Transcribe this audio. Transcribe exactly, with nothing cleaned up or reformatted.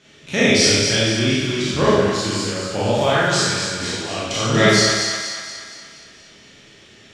Okay, so as we lead through these programs, because there are qualifiers, and there's a lot of tournaments.